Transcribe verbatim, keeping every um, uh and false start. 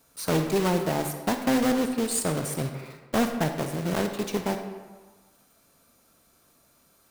So do my best. Be kell venni kis szószék. öt perc, ez egy olyan kicsibe